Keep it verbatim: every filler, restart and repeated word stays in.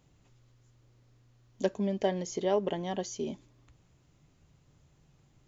документальный сериал броня россии